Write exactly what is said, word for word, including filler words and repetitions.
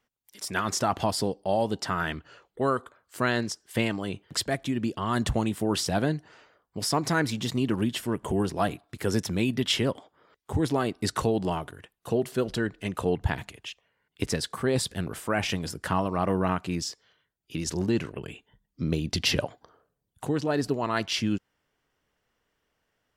It's nonstop hustle all the time. Work, friends, family expect you to be on twenty-four seven. Well, sometimes you just need to reach for a Coors Light because it's made to chill. Coors Light is cold lagered, cold filtered, and cold packaged. It's as crisp and refreshing as the Colorado Rockies. It is literally made to chill. Coors Light is the one I choose.